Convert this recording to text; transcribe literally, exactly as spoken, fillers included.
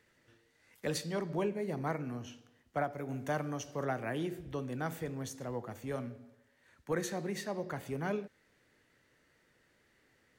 El Señor vuelve a llamarnos para preguntarnos por la raíz donde nace nuestra vocación, por esa brisa vocacional